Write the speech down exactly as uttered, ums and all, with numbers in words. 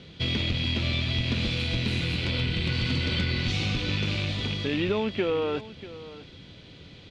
C'est évident que